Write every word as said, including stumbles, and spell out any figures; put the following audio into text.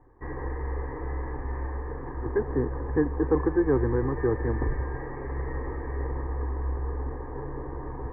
Questi sono cose che ho demasiado tiempo.